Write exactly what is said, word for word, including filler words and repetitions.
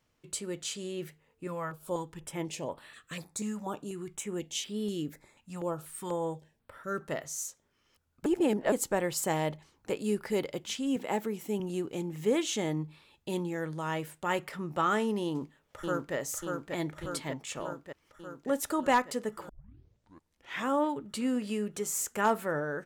to achieve your full potential. I do want you to achieve your full purpose. Maybe it's better said that you could achieve everything you envision in your life by combining purpose, purpose and purpose, potential. Purpose, purpose, Let's go back to the question. How do you discover